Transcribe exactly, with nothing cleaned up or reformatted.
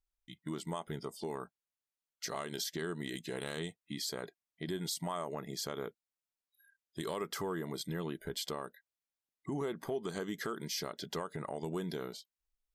He was mopping the floor. "Trying to scare me again, eh?" he said. He didn't smile when he said it. The auditorium was nearly pitch dark. Who had pulled the heavy curtains shut to darken all the windows?